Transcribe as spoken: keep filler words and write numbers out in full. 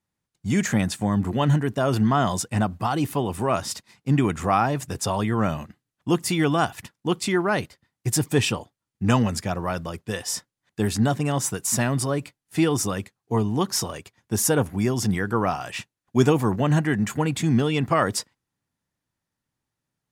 You transformed one hundred thousand miles and a body full of rust into a drive that's all your own. Look to your left. Look to your right. It's official. No one's got a ride like this. There's nothing else that sounds like, feels like, or looks like the set of wheels in your garage. With over one hundred twenty-two million parts,